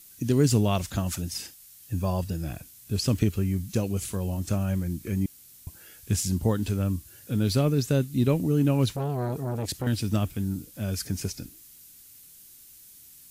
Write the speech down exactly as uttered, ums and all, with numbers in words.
there is a lot of confidence involved in that. There's some people you've dealt with for a long time, and, and you, this is important to them. And there's others that you don't really know as well, or, or the experience has not been as consistent.